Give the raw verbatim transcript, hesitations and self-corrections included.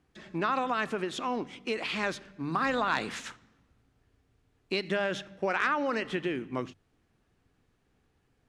not a life of its own. It has my life. It does what I want it to do most.